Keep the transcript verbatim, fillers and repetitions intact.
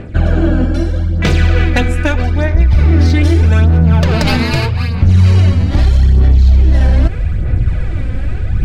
That's the way she loves.